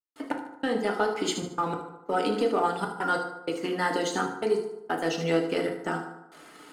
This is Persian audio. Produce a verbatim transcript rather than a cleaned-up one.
انتقاد پیش می‌آمد. با اینکه با آنها تناقض فکری نداشتم، خیلی ازشون یاد گرفتم.